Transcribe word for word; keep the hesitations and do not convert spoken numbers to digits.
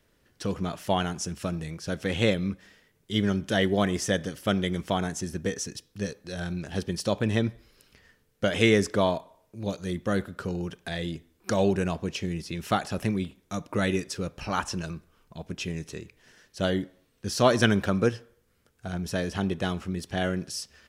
talking about finance and funding. So for him, even on day one, he said that funding and finance is the bits that's, that um, has been stopping him. But he has got what the broker called a golden opportunity. In fact, I think we upgraded it to a platinum opportunity. So the site is unencumbered. Um, so it was handed down from his parents.